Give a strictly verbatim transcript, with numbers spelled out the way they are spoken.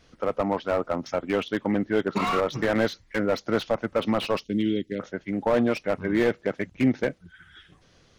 tratamos de alcanzar. Yo estoy convencido de que San Sebastián es en las tres facetas más sostenible que hace cinco años, que hace diez, que hace quince,